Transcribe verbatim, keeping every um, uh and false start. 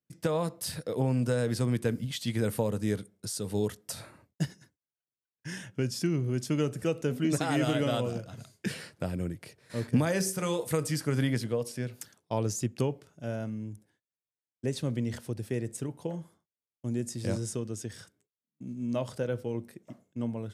Zitat. Und äh, wieso wir mit dem einsteigen, erfahren ihr sofort. Willst du? Willst du gerade, gerade den flüssigen nein, Übergang nein, nein, nein, nein, nein. Nein, noch nicht. Okay. Maestro Francisco Rodriguez, wie geht's dir? Alles tipptopp. Ähm, letztes Mal bin ich von der Ferien zurückgekommen. Und jetzt ist ja. es so, dass ich nach dieser Folge nochmal